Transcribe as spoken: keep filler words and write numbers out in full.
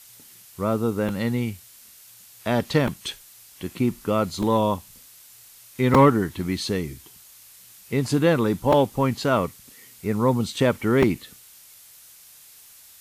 rather than any attempt to keep God's law in order to be saved. Incidentally, Paul points out in Romans chapter eight